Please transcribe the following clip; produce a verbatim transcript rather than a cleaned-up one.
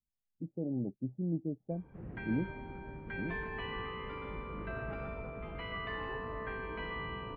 Bir sorumluluk düşünmeyeceksen Elif, Elif